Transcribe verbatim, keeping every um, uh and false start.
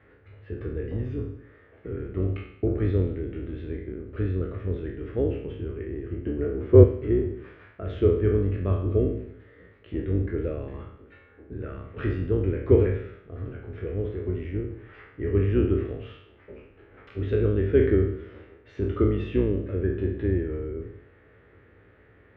cette analyse. Euh, donc, au président de, de, de, de, président de la conférence des évêques de France, Monseigneur Éric de Moulin-Beaufort, et à sœur Véronique Margron, qui est donc la, la présidente de la COREF, hein, la conférence des religieux et religieuses de France. Vous savez en effet que cette commission avait été euh,